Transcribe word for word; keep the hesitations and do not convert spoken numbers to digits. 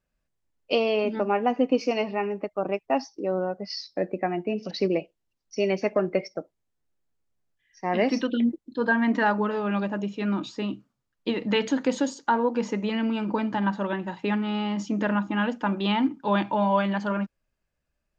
eh, Ujú. tomar las decisiones realmente correctas, yo creo que es prácticamente imposible sin ese contexto, Estoy ¿sabes? total- totalmente de acuerdo con lo que estás diciendo, sí. Y de hecho es que eso es algo que se tiene muy en cuenta en las organizaciones internacionales también o en, o en las organizaciones